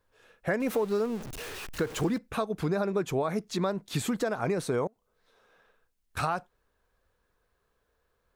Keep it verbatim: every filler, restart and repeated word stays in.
헨리 포드는 그러니까 조립하고 분해하는 걸 좋아했지만 기술자는 아니었어요. 가